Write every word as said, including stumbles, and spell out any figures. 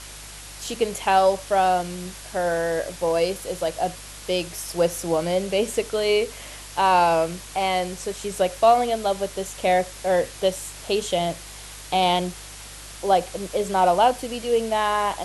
she can tell from her voice is like a big Swiss woman, basically. Um, and so she's like falling in love with this character, or this patient, and like is not allowed to be doing that.